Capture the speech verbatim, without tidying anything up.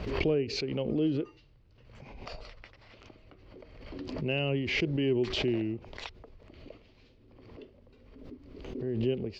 place so you don't lose it. Now you should be able to very gently